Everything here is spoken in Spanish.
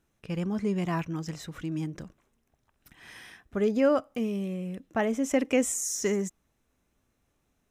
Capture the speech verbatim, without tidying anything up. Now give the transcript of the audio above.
Queremos liberarnos del sufrimiento. Por ello, eh, parece ser que es, es